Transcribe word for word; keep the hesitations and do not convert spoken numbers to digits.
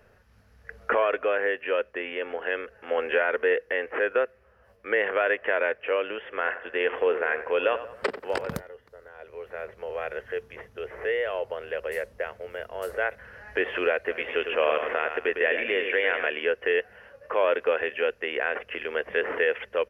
کارگاه جاده‌ای مهم منجر به انسداد محور کرج‌چالوس محدوده خوزنکلا واقع در استان البرز از مورخ بیست و سه آبان لغایت دهم آذر به صورت بیست و چهار ساعت به دلیل اجرای عملیات کارگاه جاده‌ای از کیلومتر صفر تا